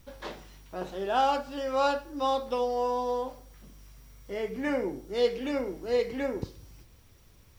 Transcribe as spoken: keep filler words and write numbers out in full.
Fascilaat sie wat madon. Igloo, igloo, igloo.